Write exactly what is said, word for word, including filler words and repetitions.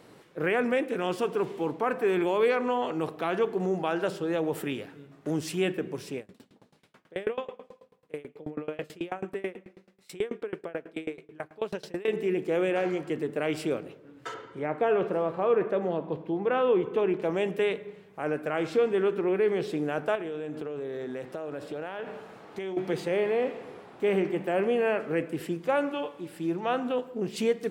Realmente nosotros, por parte del gobierno, nos cayó como un baldazo de agua fría, un siete por ciento. Pero, eh, como lo decía antes, siempre para que las cosas se den tiene que haber alguien que te traicione. Y acá los trabajadores estamos acostumbrados históricamente a la traición del otro gremio signatario dentro del Estado Nacional, que es U P C N, que es el que termina rectificando y firmando un siete